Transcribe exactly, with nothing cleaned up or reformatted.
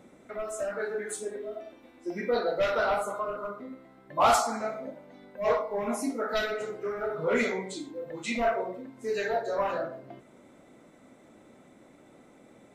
उसके बाद sanitiser use करेगा, सभी पर लगातार हाथ सफा रखा, मास्क पहनना और कौन सी प्रकार जो जो घड़ी होची भोजी बात होती से जगह जमा जाती।